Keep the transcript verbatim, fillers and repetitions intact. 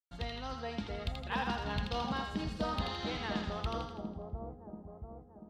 En los veinte, trabajando macizo, llenándonos